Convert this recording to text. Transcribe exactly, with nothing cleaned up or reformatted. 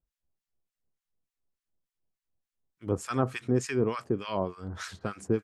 بس أنا في اتنين سي دلوقتي ضاعوا عشان سِبت.